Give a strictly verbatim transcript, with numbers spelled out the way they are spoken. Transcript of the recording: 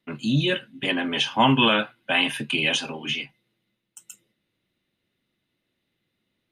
In jier binne mishannele by in ferkearsrûzje.